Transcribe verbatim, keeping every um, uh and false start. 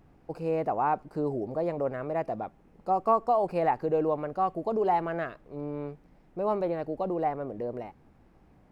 โอเคแต่ว่าคือหูมันก็ยังโดนน้ำไม่ได้แต่แบบก็ก็ก็โอเคแหละคือโดยรวมมันก็กูก็ดูแลมันอ่ะอืมไม่ว่ามันเป็นยังไงกูก็ดูแลมันเหมือนเดิมแหละ